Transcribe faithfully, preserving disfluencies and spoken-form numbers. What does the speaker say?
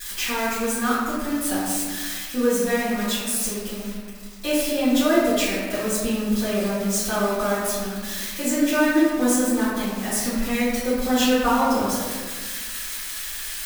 Charge was not the princess. He was very much mistaken. If he enjoyed the trick that was being played on his fellow guardsmen, his enjoyment was as nothing as compared to the pleasure Baldo took.